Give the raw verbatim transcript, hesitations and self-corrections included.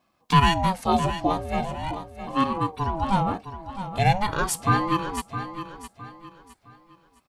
gereğinden fazla puan verilme durumu da var. Genelde az puan verilmez.